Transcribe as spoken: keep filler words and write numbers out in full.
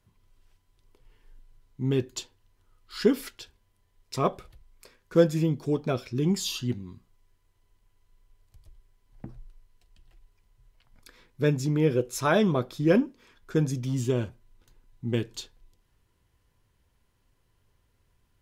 Mit Shift Tab können Sie den Code nach links schieben. Wenn Sie mehrere Zeilen markieren, können Sie diese mit